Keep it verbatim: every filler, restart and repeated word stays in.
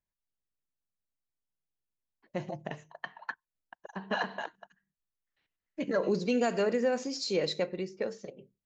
Não, Os Vingadores eu assisti, acho que é por isso que eu sei.